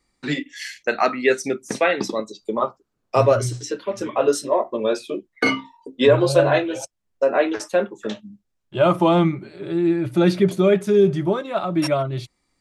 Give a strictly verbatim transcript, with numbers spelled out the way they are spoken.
dein Abi jetzt mit zweiundzwanzig gemacht, aber es ist ja trotzdem alles in Ordnung, weißt du? Jeder muss sein eigenes, sein eigenes Tempo finden. Ja, vor allem, äh, vielleicht gibt es Leute, die wollen ihr Abi gar nicht.